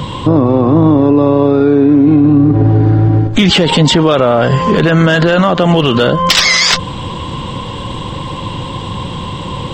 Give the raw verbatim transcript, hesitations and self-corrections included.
İlk əkinçi var ay. Elə mədən adam odur da.